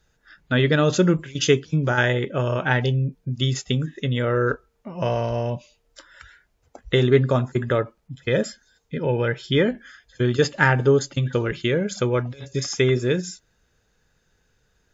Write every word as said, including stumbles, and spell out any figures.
Now you can also do tree shaking by uh, adding these things in your uh, tailwind config.js over here. So we'll just add those things over here. So what this says is